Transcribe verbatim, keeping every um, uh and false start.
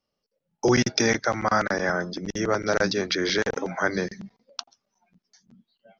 uwiteka mana yanjye niba naragenjeje umpane